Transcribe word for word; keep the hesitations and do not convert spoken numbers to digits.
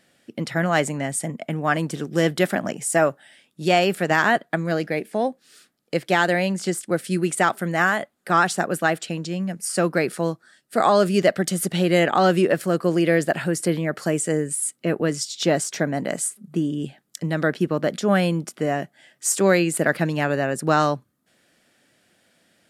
internalizing this and, and wanting to live differently. So yay for that. I'm really grateful. If gatherings just were a few weeks out from that, gosh, that was life-changing. I'm so grateful for all of you that participated, all of you I F local leaders that hosted in your places. It was just tremendous. The number of people that joined, the stories that are coming out of that as well.